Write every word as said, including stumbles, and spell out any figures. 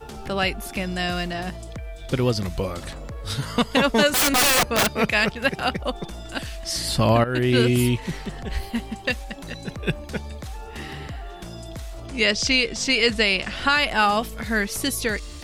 the light skin though, and uh. But it wasn't a bug. It wasn't a bug. I know. Sorry. Yeah, she she is a high elf. Her sister